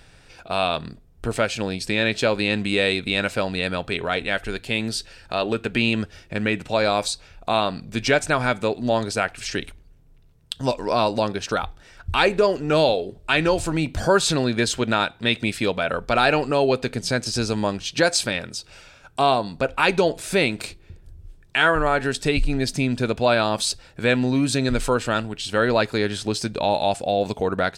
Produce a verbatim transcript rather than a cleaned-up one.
um, professional leagues, the N H L, the N B A, the N F L, and the M L B, right? After the Kings uh, lit the beam and made the playoffs, um, the Jets now have the longest active streak, uh, longest drought. I don't know. I know for me personally, this would not make me feel better, but I don't know what the consensus is amongst Jets fans. Um, but I don't think Aaron Rodgers taking this team to the playoffs, them losing in the first round, which is very likely. I just listed all, off all of the quarterbacks.